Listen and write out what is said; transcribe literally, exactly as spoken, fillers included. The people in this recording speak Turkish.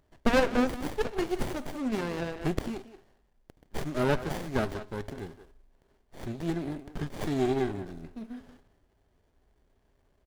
Yazmışlar ama hiç satılmıyor yani. Peki, şimdi alakasız gelecek belki de. Şimdi diyelim Türkçe yayın evi.